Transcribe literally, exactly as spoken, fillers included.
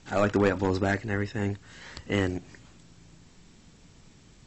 I like the way it blows back and everything. And